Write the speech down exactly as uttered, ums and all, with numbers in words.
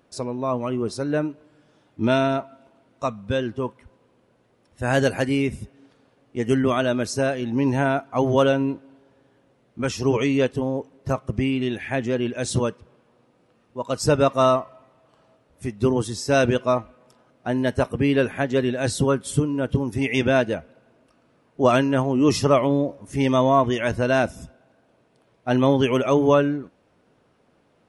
صلى الله عليه وسلم ما قبلتك. فهذا الحديث يدل على مسائل، منها أولا مشروعية تقبيل الحجر الأسود، وقد سبق في الدروس السابقة أن تقبيل الحجر الأسود سنة في عبادة، وأنه يشرع في مواضع ثلاث. الموضع الأول